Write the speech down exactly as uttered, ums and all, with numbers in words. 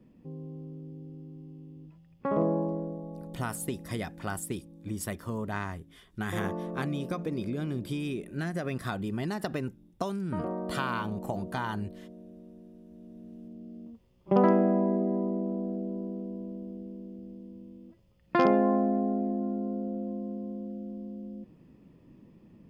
พลาสติกขยะพลาสติกรีไซเคิลได้นะฮะอันนี้ก็เป็นอีกเรื่องหนึ่งที่น่าจะเป็นข่าวดีไหมน่าจะเป็นต้นทางของการ